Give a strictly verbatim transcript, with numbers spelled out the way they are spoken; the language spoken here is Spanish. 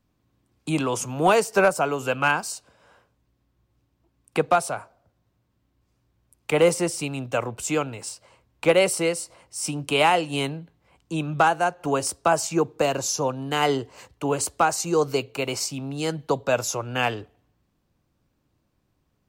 y los muestras a los demás, ¿qué pasa? Creces sin interrupciones, creces sin que alguien invada tu espacio personal, tu espacio de crecimiento personal.